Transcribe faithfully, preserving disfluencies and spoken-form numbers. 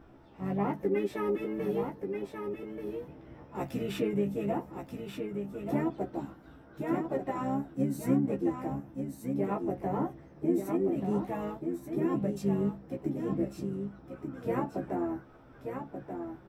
हालात में शामिल नहीं, हालात में शामिल नहीं। आखिरी शेर देखिएगा, आखिरी शेर देखिएगा। क्या पता, क्या पता इस जिंदगी का, इस क्या पता इस जिंदगी का क्या बची, कितनी बची, क्या पता, क्या पता।